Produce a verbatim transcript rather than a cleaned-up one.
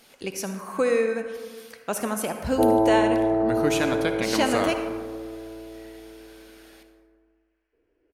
liksom sju, vad ska man säga, punkter. Men sju kännetecken kan man säga.